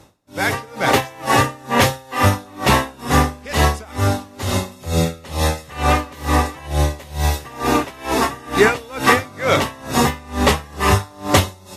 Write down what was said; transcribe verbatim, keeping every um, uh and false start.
Back to the match. Hit the top. You're looking good.